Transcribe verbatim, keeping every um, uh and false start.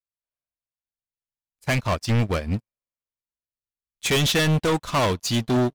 参考经文：全身都靠基督。